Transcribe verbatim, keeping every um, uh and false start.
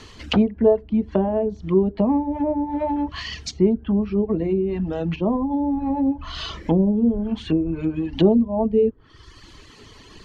Qu'il pleuve, qu'il fasse beau temps, c'est toujours les mêmes gens. On se donne rendez-vous.